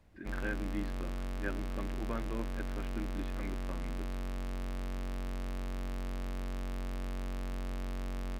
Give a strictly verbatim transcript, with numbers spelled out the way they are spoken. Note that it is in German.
in Grävenwiesbach, während Bad Oberndorf etwa stündlich angefahren wird.